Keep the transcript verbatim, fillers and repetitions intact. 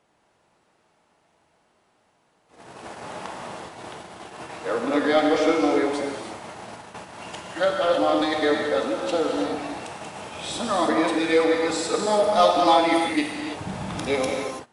여러분들 귀한 것을 모여보세요. Herr hier present Scenario is the deal with the small outline if you